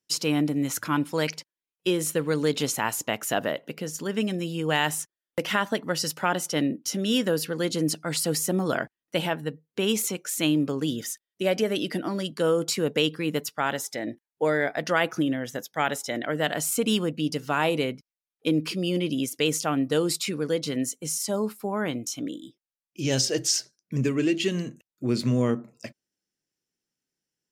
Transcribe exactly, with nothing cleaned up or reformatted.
understand in this conflict is the religious aspects of it. Because living in the U S, the Catholic versus Protestant, to me, those religions are so similar. They have the basic same beliefs. The idea that you can only go to a bakery that's Protestant or a dry cleaner's that's Protestant, or that a city would be divided in communities based on those two religions is so foreign to me. Yes, it's I mean, the religion was more